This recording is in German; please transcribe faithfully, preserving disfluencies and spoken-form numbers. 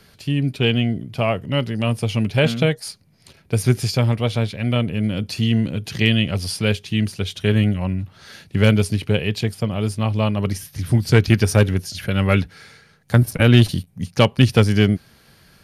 Team-Training-Tag, ne? Die machen es ja schon mit Hashtags. Mhm. Das wird sich dann halt wahrscheinlich ändern in Team-Training, also slash Team, slash Training. Und die werden das nicht bei Ajax dann alles nachladen, aber die, die Funktionalität der Seite wird sich nicht verändern, weil, ganz ehrlich, ich, ich glaube nicht, dass sie den